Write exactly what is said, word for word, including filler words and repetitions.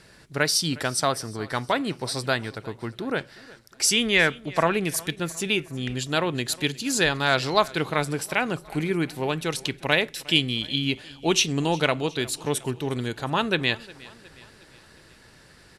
В России консалтинговые компании по созданию такой культуры. Ксения, управленец с пятнадцатилетней международной экспертизой, она жила в трех разных странах, курирует волонтерский проект в Кении и очень много работает с кросс-культурными командами.